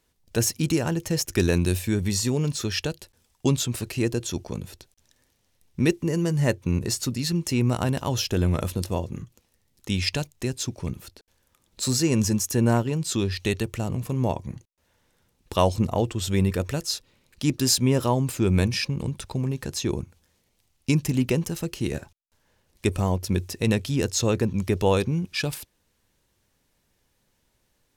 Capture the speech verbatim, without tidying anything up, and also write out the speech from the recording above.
Das ideale Testgelände für Visionen zur Stadt und zum Verkehr der Zukunft. Mitten in Manhattan ist zu diesem Thema eine Ausstellung eröffnet worden. Die Stadt der Zukunft. Zu sehen sind Szenarien zur Städteplanung von morgen. Brauchen Autos weniger Platz, gibt es mehr Raum für Menschen und Kommunikation. Intelligenter Verkehr, gepaart mit energieerzeugenden Gebäuden, schafft